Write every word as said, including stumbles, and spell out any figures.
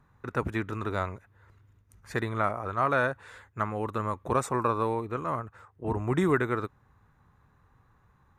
தப்பிச்சுக்கிட்டு இருந்திருக்காங்க. சரிங்களா? அதனால் நம்ம ஒருத்தர் குறை சொல்கிறதோ இதெல்லாம் ஒரு முடிவு எடுக்கிறதுக்கு